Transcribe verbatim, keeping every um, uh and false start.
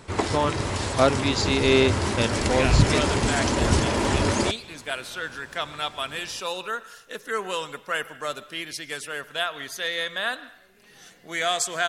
on R B C A and Paul Smith. Pete, who's got a surgery coming up on his shoulder. If you're willing to pray for Brother Pete as he gets ready for that, will you say amen? We also have